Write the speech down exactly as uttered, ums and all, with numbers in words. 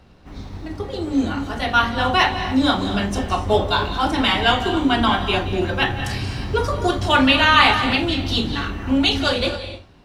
มันก็มีเหงื่อเข้าใจปะแล้วแบบเหงื่อมึงมันสกปรกอ่ะเข้าใจไหมแล้วคือมึงมานอนเตียงกูแล้วแบบแล้วคือกูทนไม่ได้อ่ะคือไม่มีกลิ่นอ่ะมึงไม่เคยได้